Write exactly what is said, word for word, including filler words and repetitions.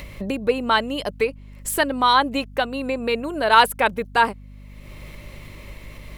ਦੀ ਬੇਈਮਾਨੀ ਅਤੇ ਸਨਮਾਨ ਦੀ ਕਮੀ ਨੇ ਮੈਨੂੰ ਨਾਰਾਜ਼ ਕਰ ਦਿੱਤਾ ਹੈ।